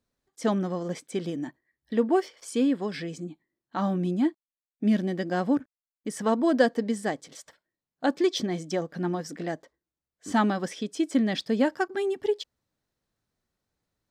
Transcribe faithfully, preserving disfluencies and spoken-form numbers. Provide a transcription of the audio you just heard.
темного властелина, любовь всей его жизни. А у меня мирный договор и свобода от обязательств. Отличная сделка, на мой взгляд. Самое восхитительное, что я как бы и не причастна.